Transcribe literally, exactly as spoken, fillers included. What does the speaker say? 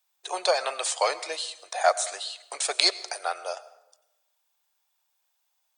untereinander freundlich und herzlich und vergebt einander.